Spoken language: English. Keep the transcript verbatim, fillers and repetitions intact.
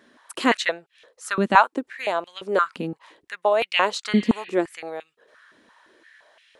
catch him, so without the preamble of knocking, the boy dashed into the dressing room.